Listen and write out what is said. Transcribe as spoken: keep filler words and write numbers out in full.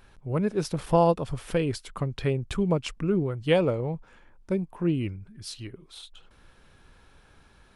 When it is the fault of a face to contain too much blue and yellow, then green is used.